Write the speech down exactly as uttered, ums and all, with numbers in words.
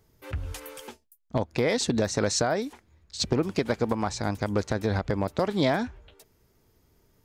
Oke, sudah selesai. Sebelum kita ke pemasangan kabel charger H P motornya,